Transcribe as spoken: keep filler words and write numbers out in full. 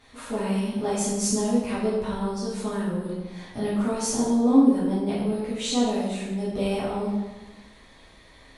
Frey lies in snow-covered piles of firewood, and across and along them a network of shadows from the bare old